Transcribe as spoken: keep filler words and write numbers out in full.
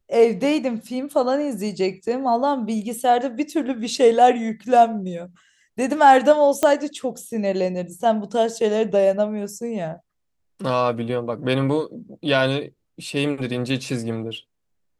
Evdeydim, film falan izleyecektim. Allah'ım bilgisayarda bir türlü bir şeyler yüklenmiyor. Dedim Erdem olsaydı çok sinirlenirdi. Sen bu tarz şeylere dayanamıyorsun ya. Aa biliyorum bak benim bu yani şeyimdir ince çizgimdir.